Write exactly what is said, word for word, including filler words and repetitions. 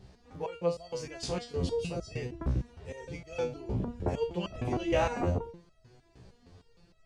agora com as novas ligações que nós vamos fazer, é, ligando é, o Tony Vila Yara,